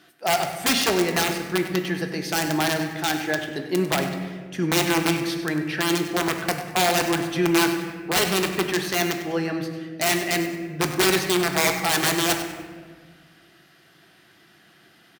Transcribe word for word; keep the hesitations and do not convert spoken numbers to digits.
uh, officially announced the three pitchers that they signed to minor league contracts with an invite to Major League Spring Training. Former Cub Paul Edwards Junior, right-handed pitcher Sam McWilliams, and, and the greatest name of all time. I mean,